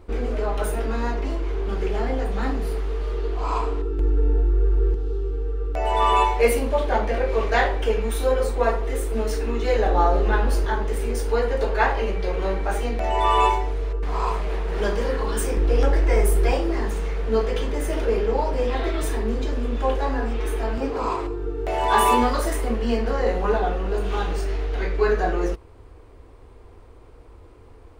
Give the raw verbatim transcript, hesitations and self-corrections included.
No te va a pasar nada a ti, no te laves las manos. Es importante recordar que el uso de los guantes no excluye el lavado de manos antes y después de tocar el entorno del paciente. No te recojas el pelo que te despeinas, no te quites el reloj, déjate los anillos, no importa, nadie te está viendo. Así no nos estén viendo, debemos lavarnos las manos. Recuérdalo, es